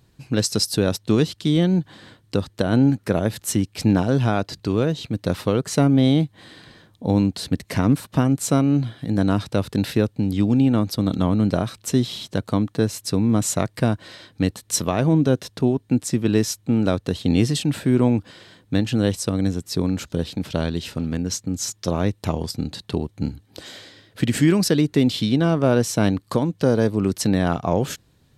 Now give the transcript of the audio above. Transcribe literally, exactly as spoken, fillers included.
lässt das zuerst durchgehen, doch dann greift sie knallhart durch mit der Volksarmee und mit Kampfpanzern in der Nacht auf den vierten Juni neunzehnhundertneunundachtzig. Da kommt es zum Massaker mit zweihundert toten Zivilisten laut der chinesischen Führung. Menschenrechtsorganisationen sprechen freilich von mindestens dreitausend Toten. Für die Führungselite in China war es ein konterrevolutionärer Aufstand.